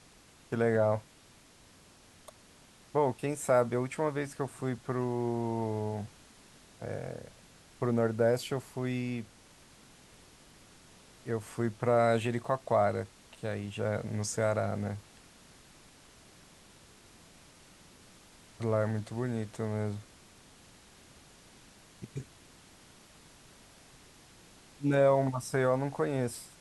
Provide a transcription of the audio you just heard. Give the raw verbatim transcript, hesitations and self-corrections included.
Que legal. Bom, quem sabe, a última vez que eu fui pro, pro Nordeste, eu fui, eu fui pra Jericoacoara, que aí já é no Ceará, né? Lá é muito bonito mesmo. Não, Maceió eu não conheço.